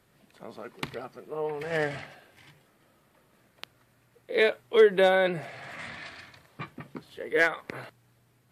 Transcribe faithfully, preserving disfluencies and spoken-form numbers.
Sounds like we're dropping low on air. Yep, we're done. Let's check it out.